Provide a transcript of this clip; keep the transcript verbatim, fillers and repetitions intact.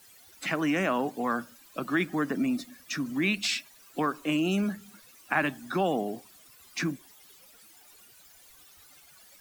Teleo, or a Greek word that means to reach or aim at a goal, to